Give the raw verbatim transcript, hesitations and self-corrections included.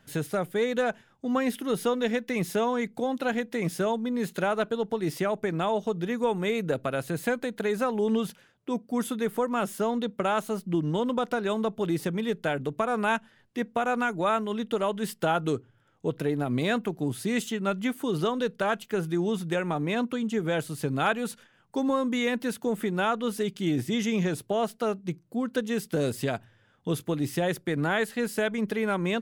Sexta-feira, uma instrução de retenção e contra-retenção ministrada pelo policial penal Rodrigo Almeida para sessenta e três alunos do curso de formação de praças do nono Batalhão da Polícia Militar do Paraná, de Paranaguá, no litoral do estado. O treinamento consiste na difusão de táticas de uso de armamento em diversos cenários, como ambientes confinados e que exigem resposta de curta distância. Os policiais penais recebem treinamento